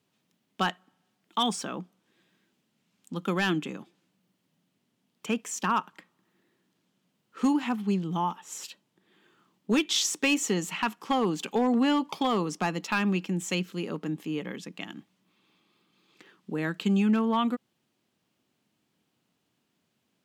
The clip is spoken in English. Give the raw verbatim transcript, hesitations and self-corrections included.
But also, look around you. Take stock. Who have we lost? Which spaces have closed or will close by the time we can safely open theaters again? Where can you no longer